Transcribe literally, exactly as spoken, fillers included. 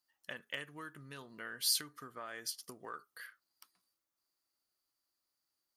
and Edward Milner supervised the work.